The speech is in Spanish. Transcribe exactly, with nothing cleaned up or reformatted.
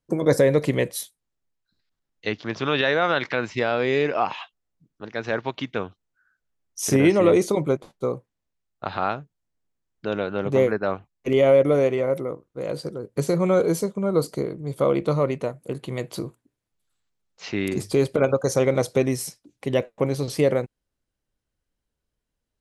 Como que está viendo Kimetsu. Eh, Kimetsu no Yaiba me alcancé a ver. Ah, me alcancé a ver poquito. Pero Sí, no lo he sí. visto completo. Ajá. No lo, no lo he De- completado. Debería verlo, debería verlo. Véaselo. Ese es uno, ese es uno de los que mis favoritos ahorita, el Kimetsu. Que Sí. estoy esperando que salgan las pelis, que ya con eso cierran.